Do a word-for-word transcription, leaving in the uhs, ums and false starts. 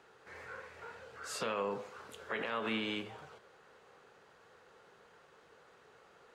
So right now the